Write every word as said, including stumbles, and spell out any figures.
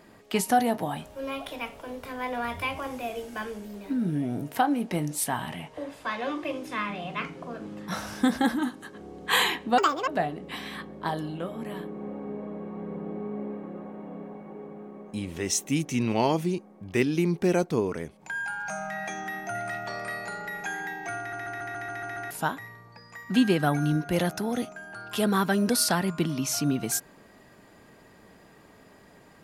Che storia vuoi? Una che raccontavano a te quando eri bambina. Mm, fammi pensare. Uffa, non pensare, racconta. Va bene, va bene. Allora... I vestiti nuovi dell'imperatore. Fa viveva un imperatore che amava indossare bellissimi vestiti.